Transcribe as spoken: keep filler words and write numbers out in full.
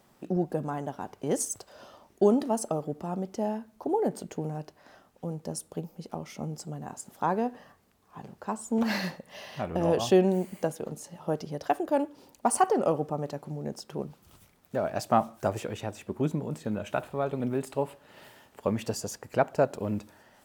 E U-Gemeinderat ist und was Europa mit der Kommune zu tun hat. Und das bringt mich auch schon zu meiner ersten Frage. Hallo Carsten. Hallo Laura. Äh, schön, dass wir uns heute hier treffen können. Was hat denn Europa mit der Kommune zu tun? Ja, erstmal darf ich euch herzlich begrüßen bei uns hier in der Stadtverwaltung in Wilsdruff. Ich freue mich, dass das geklappt hat und